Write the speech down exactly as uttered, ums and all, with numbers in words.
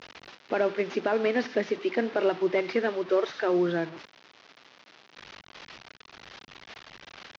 però principalment es classifiquen per la potència de motors que usen.